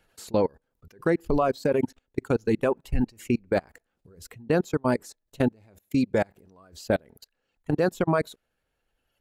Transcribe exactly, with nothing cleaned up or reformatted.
slower. But they're great for live settings because they don't tend to feed back, whereas condenser mics tend to have feedback in live settings. Condenser mics